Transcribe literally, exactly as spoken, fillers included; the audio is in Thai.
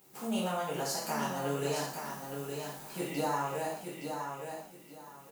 พรุ่งนี้มาวันหยุดราชการนะรู้หรือยังหยุดยาวด้วยหยุดยาวด้วย